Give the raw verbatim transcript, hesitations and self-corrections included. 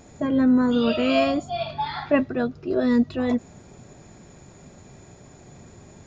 hasta la madurez reproductiva dentro del